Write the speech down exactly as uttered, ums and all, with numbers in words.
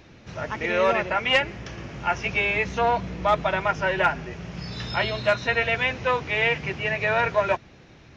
acreedores también, así que eso va para más adelante. Hay un tercer elemento que es que tiene que ver con los